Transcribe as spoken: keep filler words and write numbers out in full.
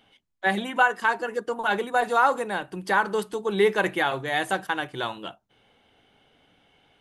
पहली बार खा करके तुम अगली बार जो आओगे ना, तुम चार दोस्तों को ले करके आओगे, ऐसा खाना खिलाऊंगा।